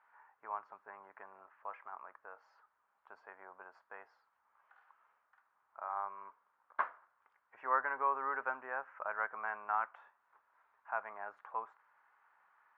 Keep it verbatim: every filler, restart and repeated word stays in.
You want something you can flush mount like this, just save you a bit of space. Um, if you are going to go the route of M D F, I'd recommend not having as close